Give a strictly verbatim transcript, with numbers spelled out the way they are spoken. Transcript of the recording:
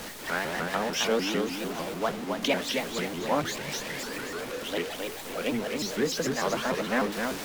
I'll show you what what gets when you watch this. This is how to have a now now.